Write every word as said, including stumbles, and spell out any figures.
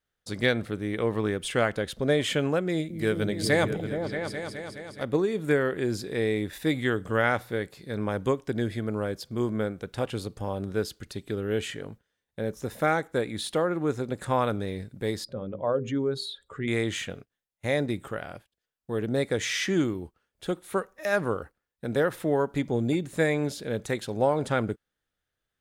Again, for the overly abstract explanation, let me give an example. I believe there is a figure graphic in my book, The New Human Rights Movement, that touches upon this particular issue. And it's the fact that you started with an economy based on arduous creation, handicraft, where to make a shoe took forever, and therefore people need things, and it takes a long time to